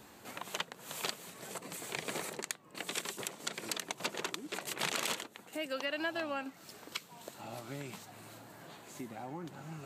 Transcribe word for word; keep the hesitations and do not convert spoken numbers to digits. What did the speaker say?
Okay, go get another one. All right. See that one? That one